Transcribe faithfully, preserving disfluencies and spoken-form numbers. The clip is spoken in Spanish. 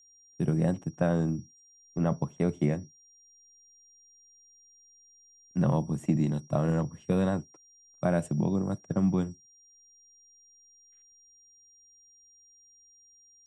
pero que antes estaba en un apogeo gigante. No, pues City no estaba en un apogeo tan alto. Para hace poco nomás eran buenos.